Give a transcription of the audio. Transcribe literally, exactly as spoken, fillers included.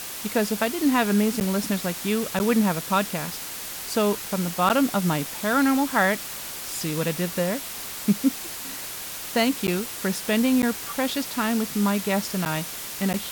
Because if I didn't have amazing listeners like you, I wouldn't have a podcast. So from the bottom of my paranormal heart, see what I did there? Thank you for spending your precious time with my guest and I, and a